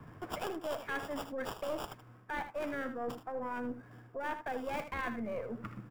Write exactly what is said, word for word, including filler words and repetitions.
and gatehouses were spaced at intervals along Lafayette Avenue.